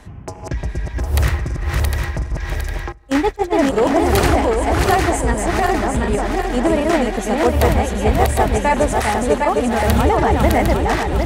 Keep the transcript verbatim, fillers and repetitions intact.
இந்த சேனலை சப்ஸ்கிரைபர்ஸ் இதுவரைக்கும் எனக்கு சப்போர்ட் பண்ண எல்லா சப்ஸ்கிரைபர்ஸ் என்னோட மனமார்ந்த நன்றி.